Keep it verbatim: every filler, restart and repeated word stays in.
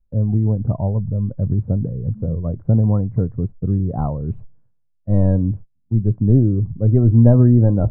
and we went to all of them every Sunday. And so, like, Sunday morning church was three hours, and we just knew, like, it was never even a